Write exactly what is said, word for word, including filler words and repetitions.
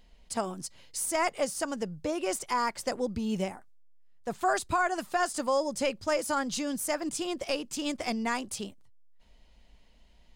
tones, set as some of the biggest acts that will be there. The first part of the festival will take place on June seventeenth, eighteenth, and nineteenth.